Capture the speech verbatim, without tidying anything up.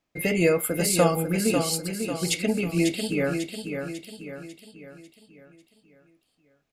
video for the video song for released, the song released, which can be viewed here. here, here, here, here, here, here.